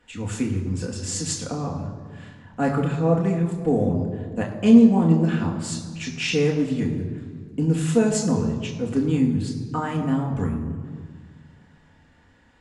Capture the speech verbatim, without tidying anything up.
Your feelings as a sister are. I could hardly have borne that anyone in the house should share with you in the first knowledge of the news I now bring.